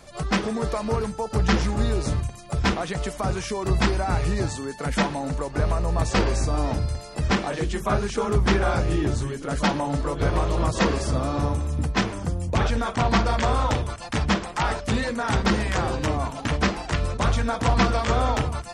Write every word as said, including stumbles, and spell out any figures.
Com muito amor e um pouco de juízo, a gente faz o choro virar riso e transforma um problema numa solução. A gente faz o choro virar riso e transforma um problema numa solução. Bate na palma da mão, aqui na minha mão. Bate na palma da mão.